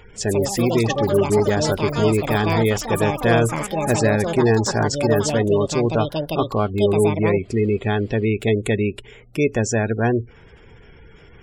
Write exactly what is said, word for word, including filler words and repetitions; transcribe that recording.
Szeni Szív- és Tüdőgyógyászati Klinikán helyezkedett el ezerkilencszázkilencvennyolc óta a kardiológiai klinikán tevékenykedik. kétezerben